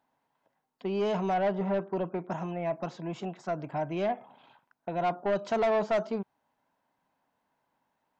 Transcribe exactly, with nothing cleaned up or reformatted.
तो ये हमारा जो है पूरा पेपर हमने यहाँ पर सोल्यूशन के साथ दिखा दिया है। अगर आपको अच्छा लगा हो साथियों